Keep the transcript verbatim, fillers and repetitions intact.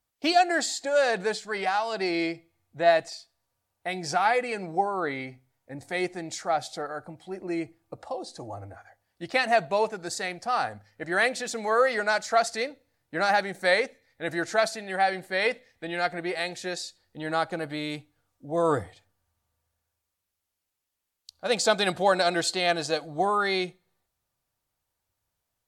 He understood this reality that anxiety and worry and faith and trust are, are completely opposed to one another. You can't have both at the same time. If you're anxious and worry, you're not trusting, you're not having faith. And if you're trusting and you're having faith, then you're not going to be anxious and you're not going to be worried. I think something important to understand is that worry